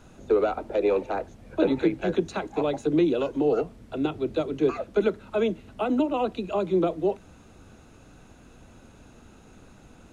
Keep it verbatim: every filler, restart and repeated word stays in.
to about a penny on tax. Well, you could, you could tax the likes of me a lot more, and that would that would do it. But look, I mean, I'm not arguing, arguing about what